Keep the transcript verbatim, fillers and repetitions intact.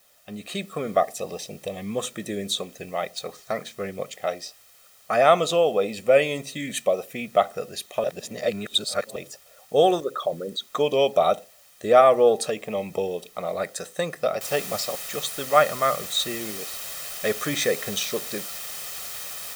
and you keep coming back to listen, then I must be doing something right, so thanks very much, guys. I am, as always, very enthused by the feedback that this podcast has had. All of the comments, good or bad, they are all taken on board, and I like to think that I take myself just the right amount of serious. I appreciate constructive